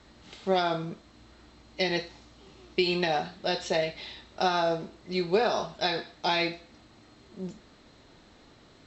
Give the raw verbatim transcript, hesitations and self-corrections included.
from, and it being a, let's say, um, you will. I, I